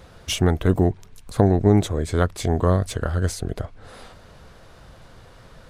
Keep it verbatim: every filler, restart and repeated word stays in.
주시면 되고 선곡은 저희 제작진과 제가 하겠습니다.